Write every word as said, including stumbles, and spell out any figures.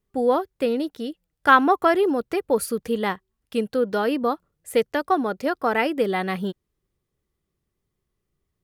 ପୁଅ ତେଣିକି କାମ କରି ମୋତେ ପୋଷୁଥିଲା, କିନ୍ତୁ ଦଇବ ସେତକ ମଧ୍ୟ କରାଇ ଦେଲା ନାହିଁ ।